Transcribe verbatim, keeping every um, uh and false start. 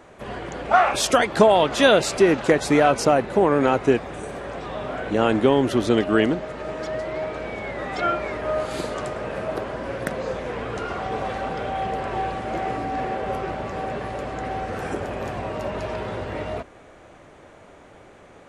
Strike call, just did catch the outside corner. Not that Yan Gomes was in agreement.